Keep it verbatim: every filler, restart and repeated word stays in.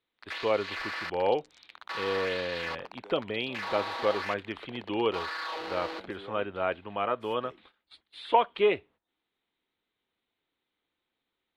histórias do futebol é, e também das histórias mais definidoras da personalidade do Maradona. Só que